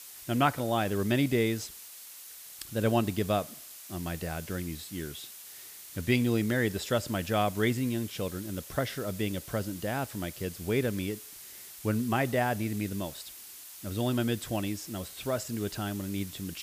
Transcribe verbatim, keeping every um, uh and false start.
Now, I'm not going to lie. There were many days that I wanted to give up on my dad during these years. You know, being newly married, the stress of my job, raising young children, and the pressure of being a present dad for my kids weighed on me when my dad needed me the most. I was only in my mid-twenties, and I was thrust into a time when I needed to